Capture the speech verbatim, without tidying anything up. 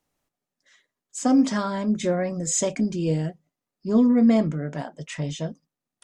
Sometime during the second year, you'll remember about the treasure.